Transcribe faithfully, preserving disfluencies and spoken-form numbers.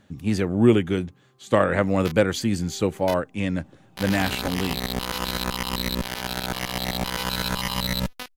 He's a really good starter, having one of the better seasons so far in the National League.